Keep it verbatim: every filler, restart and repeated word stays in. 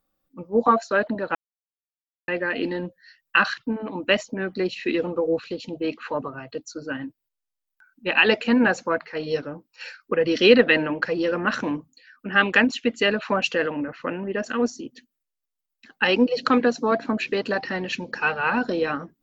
Und worauf sollten GeradesteigerInnen achten, um bestmöglich für ihren beruflichen Weg vorbereitet zu sein? Wir alle kennen das Wort Karriere oder die Redewendung Karriere machen und haben ganz spezielle Vorstellungen davon, wie das aussieht. Eigentlich kommt das Wort vom spätlateinischen cararia